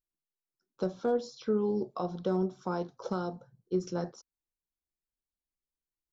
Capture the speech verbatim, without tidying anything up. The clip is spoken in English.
The first rule of Don't Fight Club is Let's